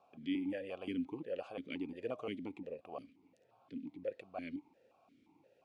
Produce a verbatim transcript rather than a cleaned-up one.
di ñaan yàlla yërëm ko yàlla xare ko àjjana ja gën a kawe ci barke borom Tuubaa ci barke baayam